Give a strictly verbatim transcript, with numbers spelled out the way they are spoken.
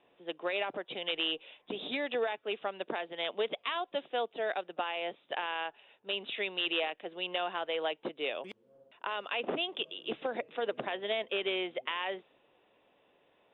This is a great opportunity to hear directly from the president without the filter of the biased uh, mainstream media, because we know how they like to do. Um, I think for for the president, it is as